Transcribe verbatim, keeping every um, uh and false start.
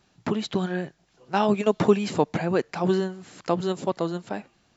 police two hundred now you know police for private thousand thousand four thousand five